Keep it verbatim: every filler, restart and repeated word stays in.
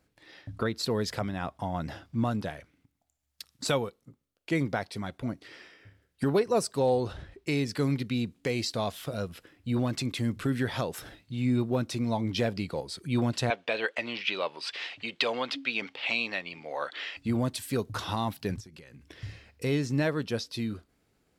Great stories coming out on Monday. So getting back to my point, your weight loss goal is going to be based off of you wanting to improve your health, you wanting longevity goals, you want to have better energy levels, you don't want to be in pain anymore, you want to feel confidence again. It is never just to